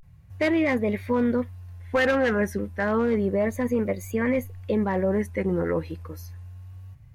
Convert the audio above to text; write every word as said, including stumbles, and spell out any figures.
Pérdidas del fondo fueron el resultado de diversas inversiones en valores tecnológicos.